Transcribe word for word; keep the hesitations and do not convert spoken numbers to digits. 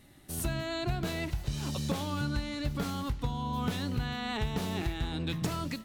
Said to me, a foreign lady from a foreign land,